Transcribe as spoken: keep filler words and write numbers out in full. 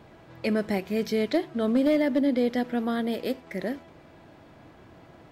එම පැකේජයට නොමිලේ ලැබෙන ඩේටා ප්‍රමාණය එක් කර